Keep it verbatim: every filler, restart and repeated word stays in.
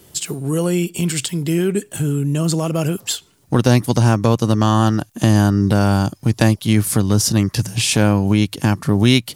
Just a really interesting dude who knows a lot about hoops. We're thankful to have both of them on, and uh, we thank you for listening to the show week after week.